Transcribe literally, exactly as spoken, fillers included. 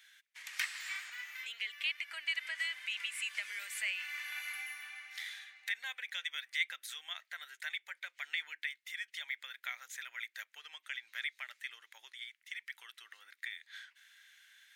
நீங்கள் கேட்டுக்கொண்டிருப்பது பிபிசி தமிழோசை. தென்னாப்பிரிக்க அதிபர் ஜேக்கப் ஜூமா தனது தனிப்பட்ட பண்ணை வீட்டை திருத்தி அமைப்பதற்காக செலவழித்த பொதுமக்களின் வரி பணத்தில் ஒரு பகுதியை திருப்பி கொடுத்து விடுவதற்கு